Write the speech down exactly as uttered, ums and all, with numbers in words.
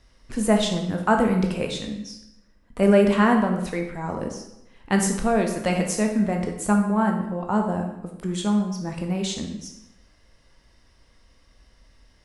possession of other indications. They laid hand on the three prowlers, and supposed that they had circumvented some one or other of Brujon's machinations.